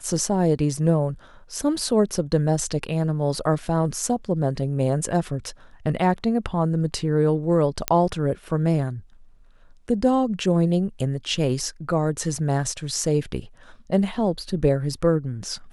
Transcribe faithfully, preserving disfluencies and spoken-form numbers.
societies known, some sorts of domestic animals are found supplementing man's efforts and acting upon the material world to alter it for man. The dog joining in the chase guards his master's safety and helps to bear his burdens.